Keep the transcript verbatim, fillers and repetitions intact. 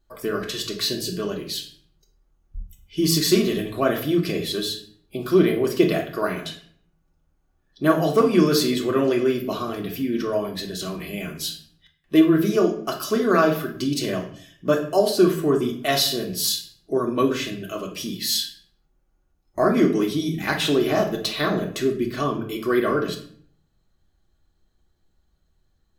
their artistic sensibilities. He succeeded in quite a few cases, including with Cadet Grant. Now, although Ulysses would only leave behind a few drawings in his own hands, they reveal a clear eye for detail, but also for the essence or emotion of a piece. Arguably, he actually had the talent to have become a great artist.